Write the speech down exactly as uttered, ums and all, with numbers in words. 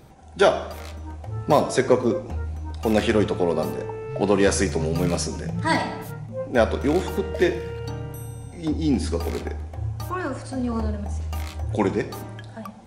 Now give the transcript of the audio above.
じゃあまあせっかくこんな広いところなんで踊りやすいとも思いますんで、はい。であと洋服っていいんですかこれで？これは普通に踊れますよ。これで？はい。